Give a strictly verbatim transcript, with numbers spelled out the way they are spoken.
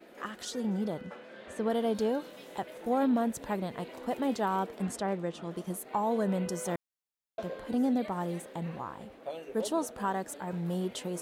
actually needed. So what did I do? At four months pregnant, I quit my job and started Ritual because all women deserve what they're putting in their bodies and why. Ritual's products are made traceable.